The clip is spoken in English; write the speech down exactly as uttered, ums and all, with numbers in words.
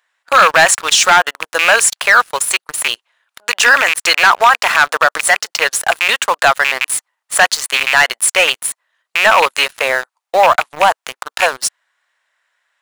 Her arrest was shrouded with the most careful secrecy, for the Germans did not want to have the representatives of neutral governments, such as the United States, know of the affair or of what they proposed.